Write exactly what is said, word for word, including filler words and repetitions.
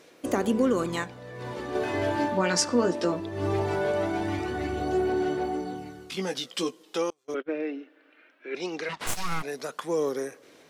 di Bologna. Buon ascolto. Prima di tutto vorrei ringraziare da cuore